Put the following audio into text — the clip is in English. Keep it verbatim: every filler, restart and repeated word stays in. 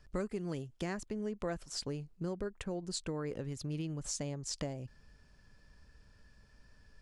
Brokenly, gaspingly, breathlessly, Milberg told the story of his meeting with Sam Stay.